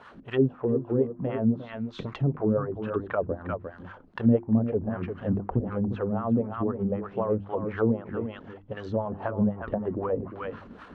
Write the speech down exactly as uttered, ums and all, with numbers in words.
It is for a great man's contemporaries to discover him, to make much of him, and to put him in surroundings where he may flourish luxuriantly in his own heaven-intended way.